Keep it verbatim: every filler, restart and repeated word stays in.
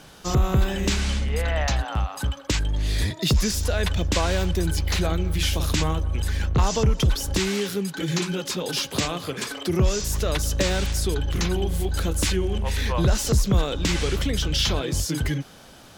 Yeah. Ich disste ein paar Bayern, denn sie klangen wie Schwachmaten. Aber du toppst deren behinderte Aussprache. Du rollst das R zur Provokation. Lass das mal lieber, du klingst schon scheiße genug.